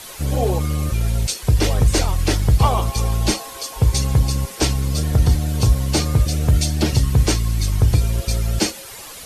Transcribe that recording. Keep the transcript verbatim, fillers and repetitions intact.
four, one time, uh.